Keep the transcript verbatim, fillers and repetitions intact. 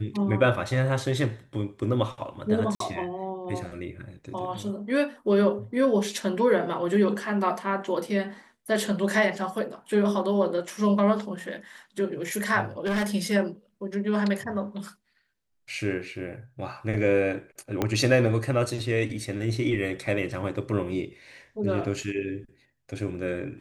嗯，没办法，现在他声线不不那么好了嘛，但他之没那么好前非哦。常厉害。对对哦，是对，的，因为我有，因为我是成都人嘛，我就有看到他昨天在成都开演唱会的，就有好多我的初中、高中同学就有去看，我觉得还挺羡慕的，我就就还没看到呢。是是，哇，那个，呃我觉得现在能够看到这些以前的一些艺人开的演唱会都不容易，那些都是都是我们的